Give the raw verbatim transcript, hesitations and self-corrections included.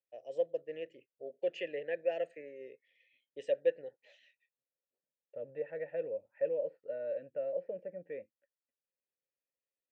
أ أضبّط دنيتي، والكوتش اللي هناك بيعرف ي يثبّتنا. طب دي حاجة حلوة، حلوة أص آآ أنت أصلًا ساكن فين؟